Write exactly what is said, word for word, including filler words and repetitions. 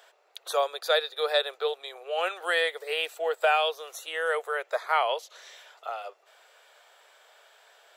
So I'm excited to go ahead and build me one rig of A four thousands here over at the house. Uh,